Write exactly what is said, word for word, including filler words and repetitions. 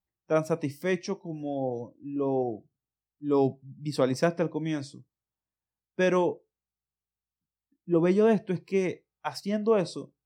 tan satisfecho como lo, lo visualizaste al comienzo. Pero lo bello de esto es que haciendo eso,